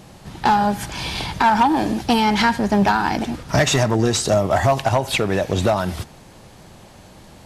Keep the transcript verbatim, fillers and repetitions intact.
of our home, and half of them died. I actually have a list of a health, a health survey that was done.